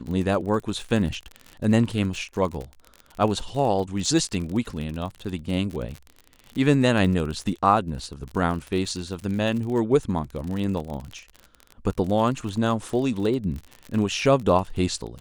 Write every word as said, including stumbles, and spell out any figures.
that work was finished, and then came a struggle. I was hauled, resisting weakly enough, to the gangway. Even then I noticed the oddness of the brown faces of the men who were with Montgomery in the launch. But the launch was now fully laden and was shoved off hastily.